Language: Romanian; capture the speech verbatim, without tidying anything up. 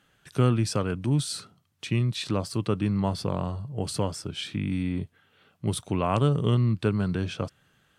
că li s-a redus cinci la sută din masa osoasă și musculară în termen de șase.